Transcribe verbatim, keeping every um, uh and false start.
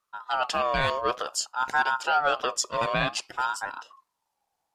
He retained nine wickets, including three wickets in the match present.